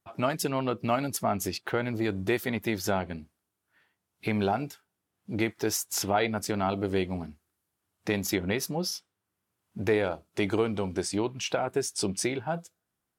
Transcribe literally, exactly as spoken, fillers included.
Ab neunzehnhundertneunundzwanzig können wir definitiv sagen, im Land gibt es zwei Nationalbewegungen. Den Zionismus, der die Gründung des Judenstaates zum Ziel hat,